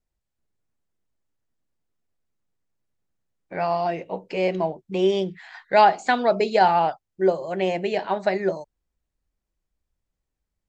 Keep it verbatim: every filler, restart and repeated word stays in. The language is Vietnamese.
Rồi, ok, màu đen. Rồi, xong rồi bây giờ lựa nè, bây giờ ông phải lựa